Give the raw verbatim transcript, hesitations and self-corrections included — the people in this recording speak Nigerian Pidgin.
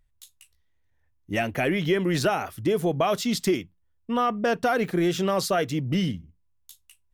Yankari Game Reserve dey for Bauchi State. Na better recreational site e be.